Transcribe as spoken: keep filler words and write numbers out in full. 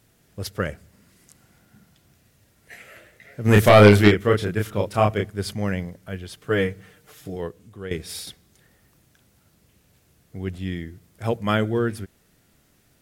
Let's pray. Heavenly Father, as we approach a difficult topic this morning, I just pray for grace. Would you help my words?